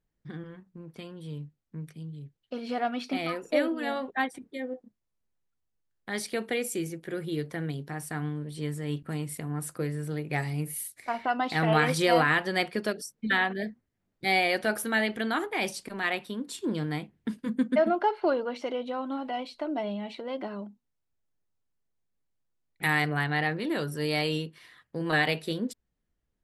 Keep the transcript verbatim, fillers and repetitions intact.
Uhum, entendi, entendi. Ele geralmente tem É, eu, parceria. eu acho que eu acho que eu preciso ir pro Rio também, passar uns dias aí, conhecer umas coisas legais. Passar mais É um mar férias, é. gelado, né? Porque eu tô acostumada. É, eu tô acostumada a ir pro Nordeste, que o mar é quentinho, né? Eu nunca fui, eu gostaria de ir ao Nordeste também, eu acho legal. Ah, lá é maravilhoso. E aí, o mar é quente.